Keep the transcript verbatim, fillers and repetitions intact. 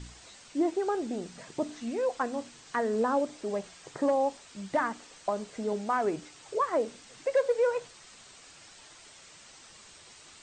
You're a human being, but you are not allowed to explore that until your marriage. Why? Because if you